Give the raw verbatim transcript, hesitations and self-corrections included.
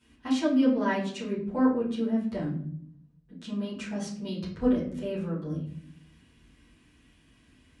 I shall be obliged to report what you have done, but you may trust me to put it favorably.